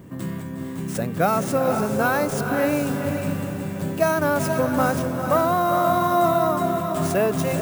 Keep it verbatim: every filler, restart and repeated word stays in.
Sandcastles and ice cream can't ask for much more. Searching